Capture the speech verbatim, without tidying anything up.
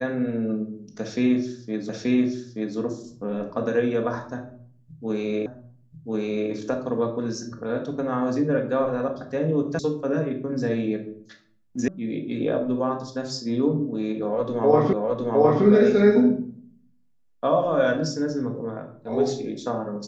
كان كفيف في كفيف في ظروف آه، قدرية بحتة و... وافتكروا بقى كل الذكريات وكانوا عاوزين يرجعوا العلاقة تاني، واكتشفوا الصدفة ده يكون زي زي ي- يقابلوا بعض في نفس اليوم ويقعدوا مع هو بعض الفيلم ويقعدوا مع هو بعض الفيلم ده بقى لسه ايه. نازل؟ اه يعني لسه نازل، ما ما هو كملش شهر.